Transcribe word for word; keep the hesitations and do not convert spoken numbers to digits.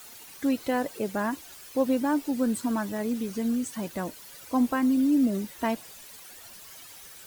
Twitter एबा बबेबा गुबुन समाजारि बिजोंनि साइटआव कम्पानिनि मुं टाइप